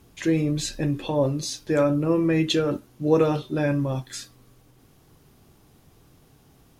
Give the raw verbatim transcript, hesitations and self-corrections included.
Streams and ponds, there are no major water landmarks.